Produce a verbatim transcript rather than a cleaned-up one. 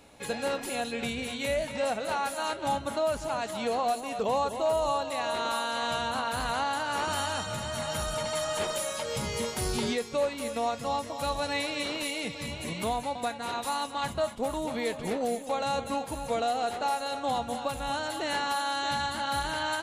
मेलड़ी ये जहलाना नोम तो साजियो लीधो तो ल्या ये तो इनो नोम कवरई नोम बनावा माटे थोड़ू वेठू पड़ दुख पड़ तार नोम बना ल्या।